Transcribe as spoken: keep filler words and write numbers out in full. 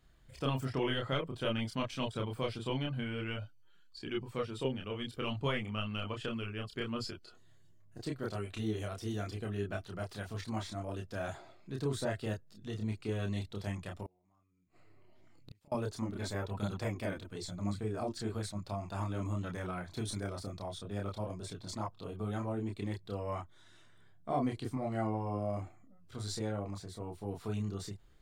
Av förståeliga skäl på träningsmatchen också här på försäsongen. Hur ser du på försäsongen? Då har vi inte spelat om poäng, men vad känner du rent spelmässigt? Jag tycker att vi har tagit kliv hela tiden. Jag tycker att det har blivit bättre och bättre. Första matcherna var lite, lite osäkert, lite mycket nytt att tänka på. Det är farligt som man brukar säga att åka inte att tänka rätt på isen. Man ska, allt ska ske spontant. Det handlar om hundradelar, tusendelar stundtals. Så det gäller att ta de besluten snabbt. Och i början var det mycket nytt och ja, mycket för många att processera om man säger så, och få, få in det och sitta.